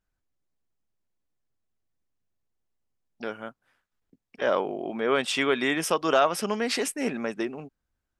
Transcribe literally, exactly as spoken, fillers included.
Aham. É, o, o meu antigo ali, ele só durava se eu não mexesse nele, mas daí não.